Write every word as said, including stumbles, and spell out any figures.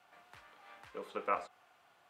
You'll flip that